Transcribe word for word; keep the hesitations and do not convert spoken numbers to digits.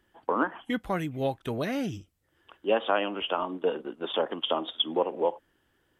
burner. Your party walked away. Yes, I understand the, the, the circumstances and what it was.